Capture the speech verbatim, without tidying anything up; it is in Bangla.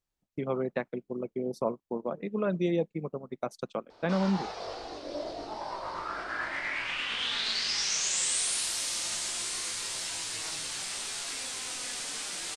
কিভাবে ট্যাকেল করলা, কিভাবে সলভ করবা, এগুলো দিয়েই আর কি মোটামুটি কাজটা চলে, তাই না বন্ধু?